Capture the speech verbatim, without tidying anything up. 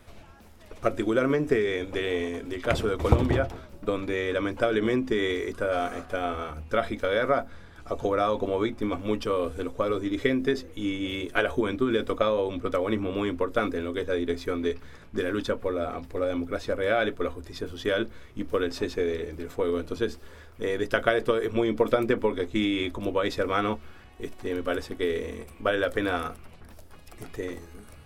Particularmente de, del caso de Colombia, donde lamentablemente esta, esta trágica guerra ha cobrado como víctimas muchos de los cuadros dirigentes, y a la juventud le ha tocado un protagonismo muy importante en lo que es la dirección de, de la lucha por la, por la democracia real y por la justicia social y por el cese de, del fuego. Entonces, eh, destacar esto es muy importante, porque aquí, como país hermano, este, me parece que vale la pena este,